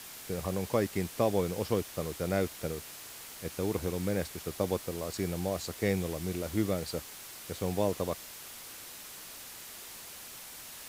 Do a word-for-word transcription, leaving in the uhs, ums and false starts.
hän on kaikin tavoin osoittanut ja näyttänyt, että urheilun menestystä tavoitellaan siinä maassa keinolla millä hyvänsä, ja se on valtava